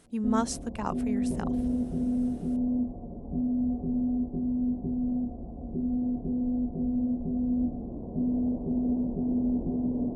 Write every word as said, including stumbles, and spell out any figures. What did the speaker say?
You must look out for yourself.